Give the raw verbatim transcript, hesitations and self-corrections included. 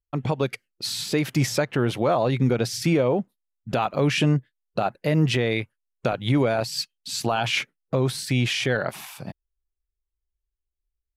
on public safety sector as well, you can go to co.ocean.nj.us slash OC Sheriff.